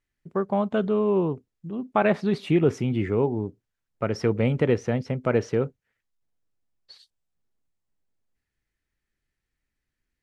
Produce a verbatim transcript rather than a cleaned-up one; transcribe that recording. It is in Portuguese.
Por conta do, do, parece do estilo, assim, de jogo. Pareceu bem interessante, sempre pareceu.